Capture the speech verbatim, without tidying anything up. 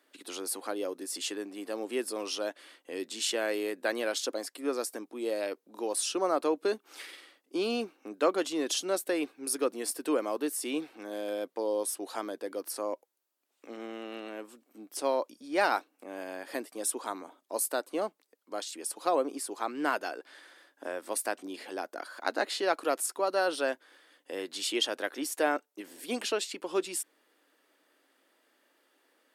Ci, którzy słuchali audycji siedem dni temu, wiedzą, że dzisiaj Daniela Szczepańskiego zastępuje głos Szymona Tołpy. I do godziny trzynastej, zgodnie z tytułem audycji, posłuchamy tego, co, co ja chętnie słucham ostatnio, właściwie słuchałem i słucham nadal w ostatnich latach. A tak się akurat składa, że dzisiejsza tracklista w większości pochodzi z